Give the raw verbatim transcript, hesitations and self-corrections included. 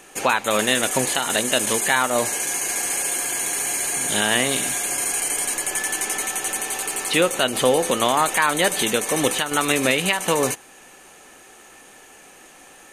quạt rồi nên là không sợ đánh tần số cao đâu. Đấy. Trước tần số của nó cao nhất chỉ được có một trăm năm mươi mấy héc thôi.